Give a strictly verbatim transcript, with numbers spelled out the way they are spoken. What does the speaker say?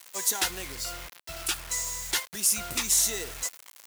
What y'all niggas? B C P shit.